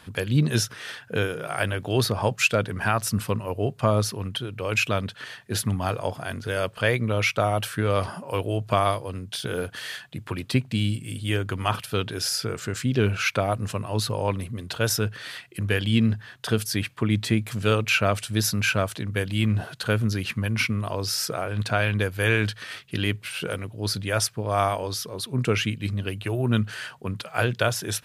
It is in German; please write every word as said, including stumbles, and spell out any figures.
Berlin ist äh, eine große Hauptstadt im Herzen von Europas und äh, Deutschland ist nun mal auch ein sehr prägender Staat für Europa und äh, die Politik, die hier gemacht wird, ist äh, für viele Staaten von außerordentlichem Interesse. In Berlin trifft sich Politik, Wirtschaft, Wissenschaft. In Berlin treffen sich Menschen aus allen Teilen der Welt. Hier lebt eine große Diaspora aus, aus unterschiedlichen Regionen und all das ist